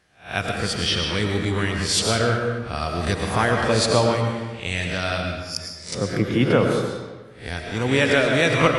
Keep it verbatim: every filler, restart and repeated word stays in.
At the Christmas show, Ray will be wearing his sweater. Uh, we'll get the fireplace going, and um, so piquitos. Yeah, you know we had to we had to put